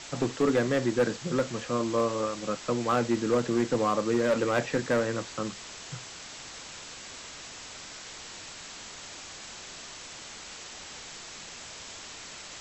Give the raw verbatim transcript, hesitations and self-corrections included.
الدكتور جامعي بيدرس، بيقول لك ما شاء الله مرتبه معدي دلوقتي، ويركب عربية اللي معاه في شركة هنا في سنة.